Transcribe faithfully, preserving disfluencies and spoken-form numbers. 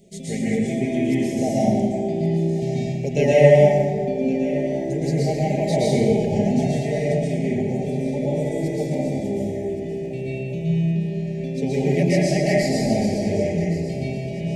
But there there is nothing possible. So we can get this exercise.